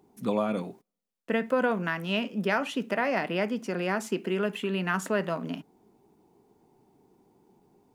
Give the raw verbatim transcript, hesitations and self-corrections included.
dolárov. Pre porovnanie, ďalší traja riaditelia si prilepšili nasledovne.